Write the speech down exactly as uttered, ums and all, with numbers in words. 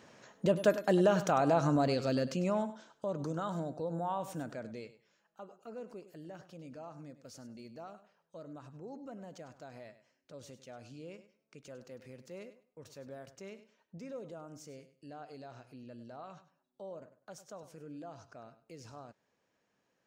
जब तक अल्लाह ताला हमारी गलतियों और गुनाहों को मुआफ़ न कर दे। अब अगर कोई अल्लाह की निगाह में पसंदीदा और महबूब बनना चाहता है तो उसे चाहिए कि चलते फिरते उठते बैठते दिलो जान से ला इलाहा इल्लल्लाह और अस्तगफिरुल्लाह का इजहार